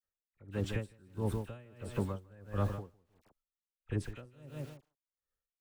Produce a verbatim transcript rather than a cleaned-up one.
когда часть зов тает, освобождая проход. Предсказать